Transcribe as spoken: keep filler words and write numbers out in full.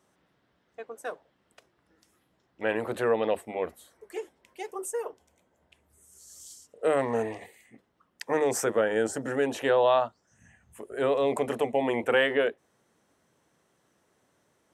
O que aconteceu? Mano, eu encontrei o Romanoff morto. O quê? O que aconteceu? Ah, mano... Eu não sei bem, eu simplesmente cheguei lá, ele contratou-me para uma entrega